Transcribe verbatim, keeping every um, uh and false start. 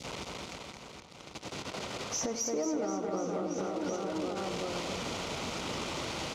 Совсем наоборот.